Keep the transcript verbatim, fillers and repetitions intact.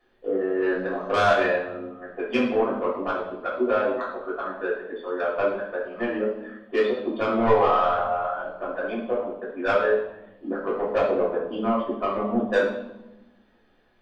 eh, demostrar en este tiempo, en esta última legislatura y más concretamente desde que soy alcalde en este año y medio, que es escuchando a, a los planteamientos, las necesidades y las propuestas de los vecinos y estando muy cerca